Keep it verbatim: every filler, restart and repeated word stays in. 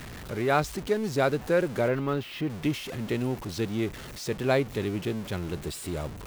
ریاستہٕ کٮ۪ن زِیٛادٕ تر گَرن منٛز چھِ ڈِش اینٹینا ہُک ذٔریعہٕ سیٹلائٹ ٹیلی ویژن چینلہٕ دٔستِیاب۔